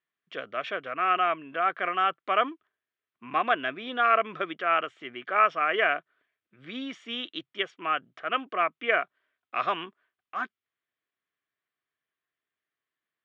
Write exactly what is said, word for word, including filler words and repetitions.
च दशजनानां निराकरणात् परं मम नवीनारम्भविचारस्य विकासाय वी सी इत्यस्मात् धनं प्राप्य अहम्